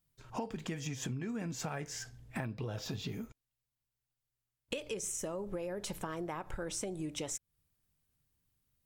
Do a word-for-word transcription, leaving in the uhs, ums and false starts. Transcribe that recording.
Hope it gives you some new insights and blesses you. It is so rare to find that person you just